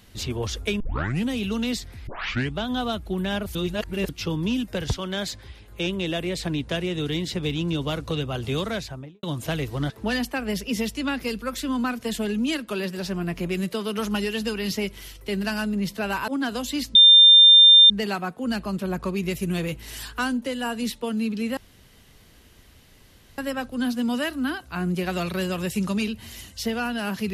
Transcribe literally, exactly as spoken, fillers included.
En mañana y lunes se van a vacunar ocho mil personas en el área sanitaria de Orense, Berín y Obarco de Valdeorras. Amelia González, buenas. Buenas tardes. Y se estima que el próximo martes o el miércoles de la semana que viene todos los mayores de Orense tendrán administrada una dosis de la vacuna contra la covid diecinueve. Ante la disponibilidad de vacunas de Moderna, han llegado alrededor de cinco mil, se van a agilizar